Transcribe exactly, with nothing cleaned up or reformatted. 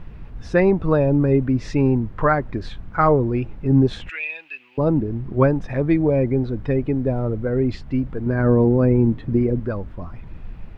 The same plan may be seen practiced hourly in the Strand in London, whence heavy wagons are taken down a very steep and narrow lane to the Adelphi.